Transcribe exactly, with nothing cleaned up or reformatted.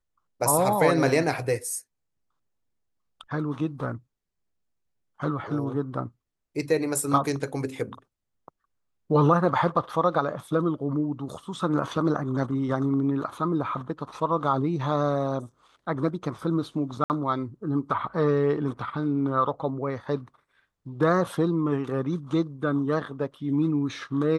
بس حرفيا اه مليان يعني احداث. حلو جدا. حلو حلو اه. جدا. ايه تاني مثلا طب ممكن انت تكون بتحبه؟ والله انا بحب اتفرج على افلام الغموض، وخصوصا الافلام الاجنبي. يعني من الافلام اللي حبيت اتفرج عليها اجنبي كان فيلم اسمه اكزام وان، الامتح... آه الامتحان رقم واحد. ده فيلم غريب جدا، ياخدك يمين وشمال